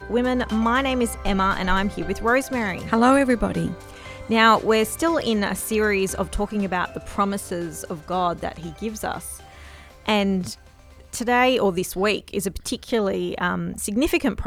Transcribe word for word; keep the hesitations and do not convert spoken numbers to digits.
Women, my name is Emma and I'm here with Rosemary. Hello everybody. Now, we're still in a series of talking about the promises of God that he gives us. And today or this week is a particularly um, significant